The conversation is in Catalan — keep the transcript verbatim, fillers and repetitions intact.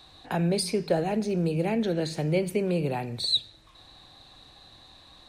amb més ciutadans immigrants o descendents d'immigrants.